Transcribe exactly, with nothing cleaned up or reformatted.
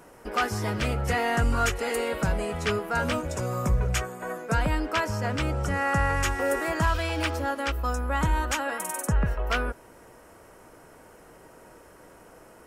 Kosha mite mote famicho famicho. Brian kosha mite. We'll be loving each other forever.